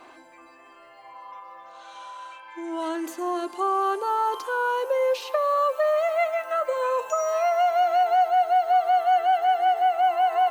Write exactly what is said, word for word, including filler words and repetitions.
Once upon a time is showing the way.